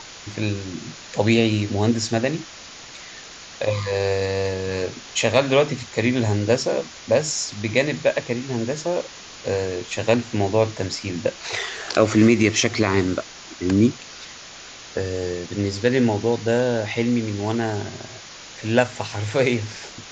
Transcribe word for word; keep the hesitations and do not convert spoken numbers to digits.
في الطبيعي مهندس مدني. آه، شغال دلوقتي في كارير الهندسة، بس بجانب بقى كارير الهندسة آه، شغال في موضوع التمثيل ده، أو في الميديا بشكل عام بقى. فاهمني؟ آه، بالنسبة لي الموضوع ده حلمي من وأنا في اللفة حرفيا.